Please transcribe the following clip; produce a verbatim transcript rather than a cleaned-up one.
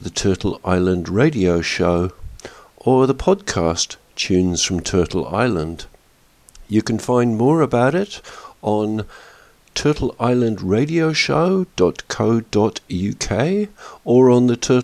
the Turtle Island radio show, or the podcast Tunes from Turtle Island. You can find more about it on turtle island radio show dot co dot uk or on the Turtle